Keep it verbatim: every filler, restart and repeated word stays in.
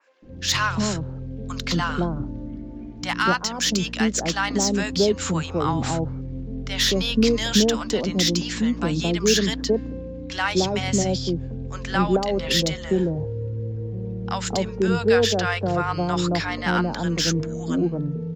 scharf und klar. Der Atem stieg als kleines Wölkchen vor ihm auf. Der Schnee knirschte unter den Stiefeln bei jedem Schritt, gleichmäßig und laut in der Stille. Auf dem Bürgersteig waren noch keine anderen Spuren.